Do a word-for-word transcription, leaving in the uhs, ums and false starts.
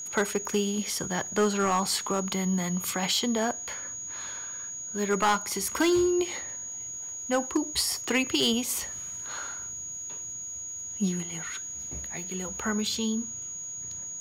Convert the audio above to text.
perfectly so that those are all scrubbed and then freshened up. Litter box is clean. No poops. Three P's. You little, are you a little per machine?